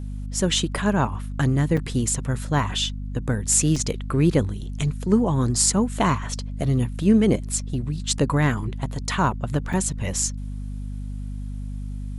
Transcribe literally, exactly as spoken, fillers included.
So she cut off another piece of her flesh. The bird seized it greedily and flew on so fast that in a few minutes he reached the ground at the top of the precipice.